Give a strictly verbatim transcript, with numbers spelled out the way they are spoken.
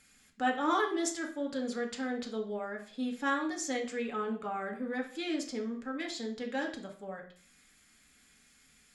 But on Mister Fulton's return to the wharf, he found a sentry on guard who refused him permission to go to the fort.